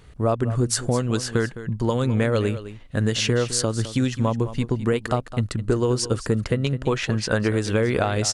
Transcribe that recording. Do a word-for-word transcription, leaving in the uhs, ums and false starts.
Robin Hood's horn was heard blowing merrily, and the sheriff saw the huge mob of people break up into billows of contending portions under his very eyes.